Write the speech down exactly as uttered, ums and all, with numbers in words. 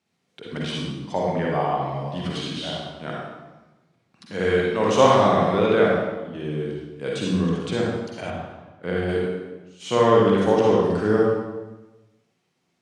Men kroppen bliver varm, lige præcis. Ja, ja. Øh, når du så har været der i ja, ti minutter kvarter, ja. øh, så vil jeg foreslå, at du kører